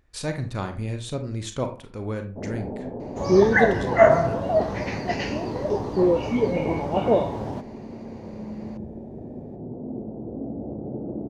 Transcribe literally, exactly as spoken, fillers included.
Second time he has suddenly stopped at the word drink.